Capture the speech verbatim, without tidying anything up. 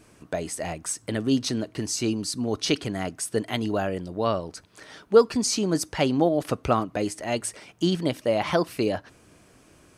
based eggs in a region that consumes more chicken eggs than anywhere in the world. Will consumers pay more for plant-based eggs even if they are healthier?